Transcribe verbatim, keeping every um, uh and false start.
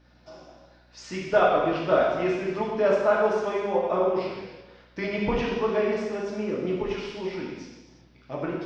Всегда побеждать. Если вдруг ты оставил свое оружие, ты не хочешь благовествовать мир, не хочешь служить, облеки